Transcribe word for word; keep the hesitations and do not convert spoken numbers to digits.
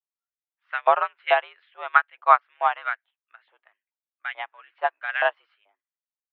Zaborrontziari su emateko asmoa ere bazuten, baina poliziak galarazi zien.